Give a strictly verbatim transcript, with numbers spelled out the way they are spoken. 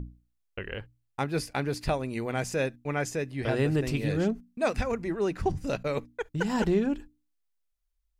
Okay. I'm just I'm just telling you when I said when I said you had the in the tiki room. No, that would be really cool though. Yeah, dude.